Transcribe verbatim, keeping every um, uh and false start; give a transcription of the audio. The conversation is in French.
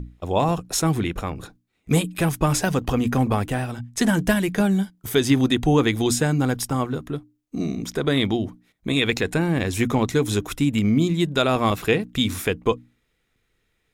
avoir sans vous les prendre. Mais quand vous pensez à votre premier compte bancaire, tu sais, dans le temps à l'école, là, vous faisiez vos dépôts avec vos scènes dans la petite enveloppe. Là. Hum, c'était bien beau. Mais avec le temps, ce vieux compte-là vous a coûté des milliers de dollars en frais, puis vous ne faites pas